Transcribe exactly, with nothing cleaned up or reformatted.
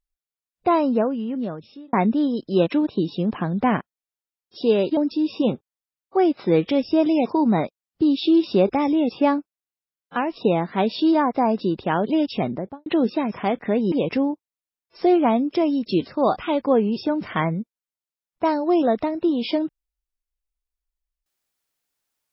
但由于纽西兰地野猪体型庞大且拥挤性，为此这些猎户们必须携带猎枪，而且还需要在几条猎犬的帮助下才可以野猪。虽然这一举措太过于凶残，但为了当地生